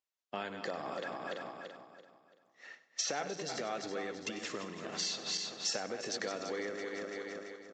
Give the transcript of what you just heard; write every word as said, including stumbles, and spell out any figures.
I'm God. Sabbath is God's way of dethroning us. Sabbath is God's way of